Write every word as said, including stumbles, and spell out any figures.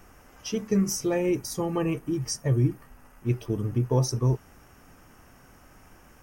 Chickens lay so many eggs a week, it wouldn't be possible.